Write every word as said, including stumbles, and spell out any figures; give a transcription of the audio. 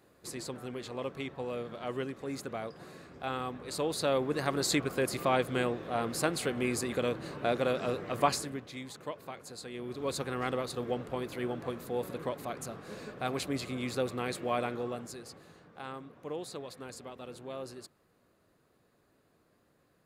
It's something which a lot of people are, are really pleased about. Um, it's also, with it having a super thirty-five mil um, sensor, it means that you've got a uh, got a, a vastly reduced crop factor. So you we're talking around about sort of one point three, one point four for the crop factor, uh, which means you can use those nice wide-angle lenses. Um, but also, what's nice about that as well is it's